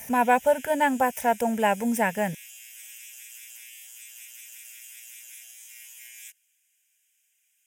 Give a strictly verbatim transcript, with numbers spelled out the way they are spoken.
माबाफोर गोनां बाथ्रा दंब्ला बुंजागोन।